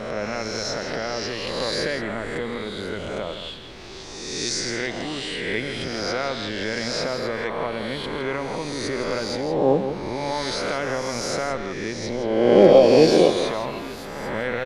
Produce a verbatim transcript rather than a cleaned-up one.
nada dessa casa que consegue na Câmara dos Deputados. Esses recursos, bem utilizados e gerenciados adequadamente, poderão conduzir o Brasil rumo a um estágio avançado de desenvolvimento social.